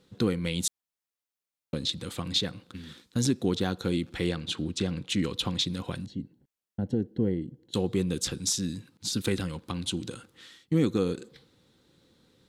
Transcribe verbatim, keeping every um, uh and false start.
对每一次转型的方向、嗯、但是国家可以培养出这样具有创新的环境，那这对周边的城市是非常有帮助的。因为有个